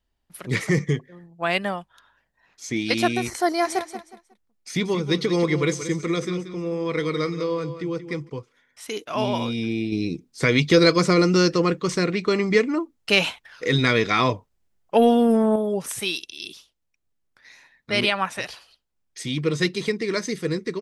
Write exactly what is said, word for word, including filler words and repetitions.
Porque son buenos. De hecho, antes se Sí, solía hacer, po. sí, pues de hecho como que por eso siempre lo hacemos como recordando antiguos tiempos. Sí, o ¿Y sabéis qué otra cosa hablando de tomar cosas ricas en invierno? ¿qué? El navegado. Uh, sí. A mí, Deberíamos hacer. sí, pero sé que hay gente que lo hace diferente.